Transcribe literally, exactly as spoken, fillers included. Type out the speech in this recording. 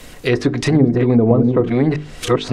is to continue doing the one stroke doing first.